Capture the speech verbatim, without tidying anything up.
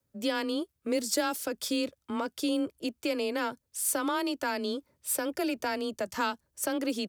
पद्यानि मिर्जा फखीर् मकीन् इत्यनेन समानीतानि, सङ्कलितानि तथा सङ्गृहीतानि।